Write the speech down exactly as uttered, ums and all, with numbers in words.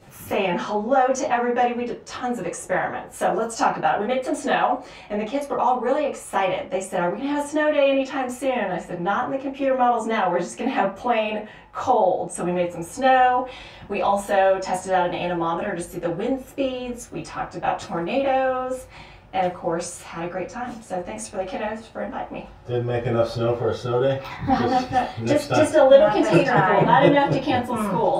saying hello to everybody. We did tons of experiments, so let's talk about it. We made some snow, and the kids were all really excited. They said, are we gonna have a snow day anytime soon? And I said, not in the computer models now. We're just gonna have plain cold. So we made some snow. We also tested out an anemometer to see the wind speeds. We talked about tornadoes, and of course, had a great time. So thanks for the kiddos for inviting me. Didn't make enough snow for a snow day? Just, just, just a little container full, not enough to cancel school.